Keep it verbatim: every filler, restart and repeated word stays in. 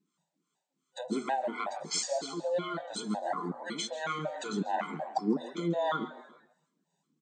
Doesn't matter how successful they are, doesn't matter where they stand, doesn't matter what they've done.